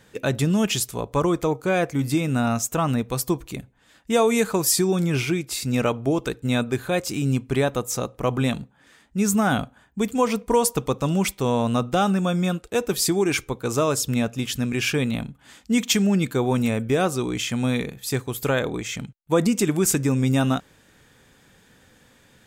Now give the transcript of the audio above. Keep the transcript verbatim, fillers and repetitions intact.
Одиночество порой толкает людей на странные поступки. Я уехал в село не жить, не работать, не отдыхать и не прятаться от проблем. Не знаю, быть может просто потому, что на данный момент это всего лишь показалось мне отличным решением, ни к чему никого не обязывающим и всех устраивающим. Водитель высадил меня на...